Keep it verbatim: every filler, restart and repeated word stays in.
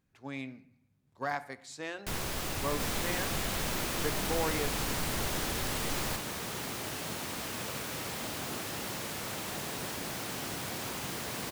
between graphic sin, gross sin, victorious sin.